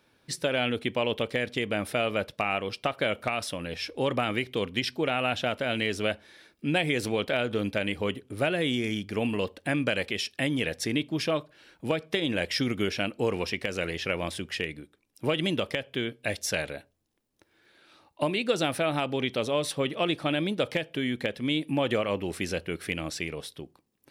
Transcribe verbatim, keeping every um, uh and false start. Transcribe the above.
Miniszterelnöki palota kertjében felvett páros Tucker Carlson és Orbán Viktor diskurálását elnézve nehéz volt eldönteni, hogy velejéig romlott emberek és ennyire cinikusak, vagy tényleg sürgősen orvosi kezelésre van szükségük. Vagy mind a kettő egyszerre. Ami igazán felháborít az az, hogy alighanem mind a kettőjüket mi, magyar adófizetők finanszíroztuk.